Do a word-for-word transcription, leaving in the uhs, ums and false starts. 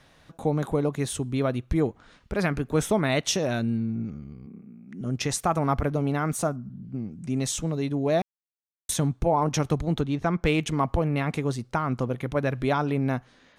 come quello che subiva di più. Per esempio in questo match eh, non c'è stata una predominanza di nessuno dei due, forse un po' a un certo punto di Ethan Page, ma poi neanche così tanto, perché poi Darby Allin